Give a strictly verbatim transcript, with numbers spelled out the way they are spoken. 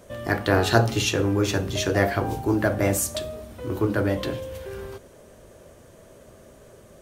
একটা সাদৃশ্য এবং বৈসাদৃশ্য দেখাবো, কোনটা বেস্ট কোনটা বেটার।